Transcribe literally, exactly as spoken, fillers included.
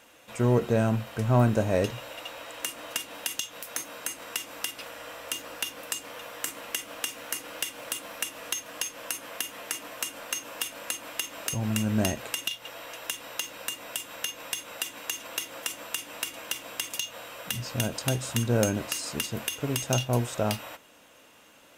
draw it down behind the head. Forming the neck. And so it takes some doing, it's, it's a pretty tough old stuff.